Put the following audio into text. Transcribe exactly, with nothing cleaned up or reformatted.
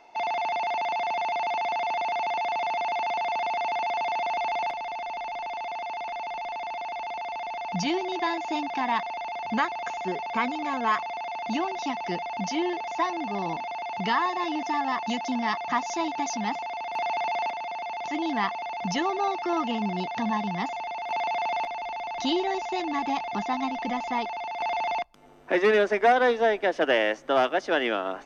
じゅうにばん線からマックス谷川よんひゃくじゅうさんごうガーラ湯沢行きが発車いたします。次は上毛高原に停まります。黄色い線までお下がりください。はい、じゅうにばん線ガーラ湯沢行き発車です。ドアが閉まります。